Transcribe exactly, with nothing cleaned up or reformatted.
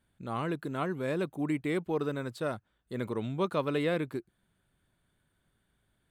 நாளுக்கு நாள் வேல கூடிட்டே போறத நெனச்சா எனக்கு ரொம்ப கவலையா இருக்கு.